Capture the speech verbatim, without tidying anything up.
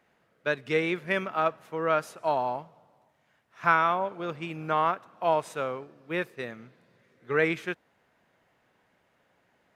but gave him up for us all, how will he not also with him graciously